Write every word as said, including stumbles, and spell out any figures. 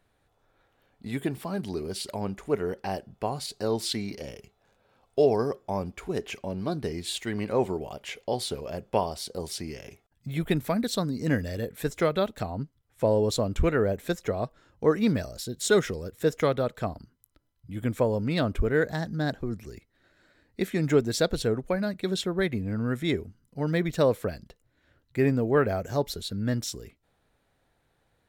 You can find Lewis on Twitter at Boss L C A, or on Twitch on Mondays streaming Overwatch, also at Boss L C A. You can find us on the internet at fifth draw dot com, follow us on Twitter at fifthdraw, or email us at social at fifthdraw dot com. You can follow me on Twitter at Matt Hoodley. If you enjoyed this episode, why not give us a rating and a review, or maybe tell a friend? Getting the word out helps us immensely.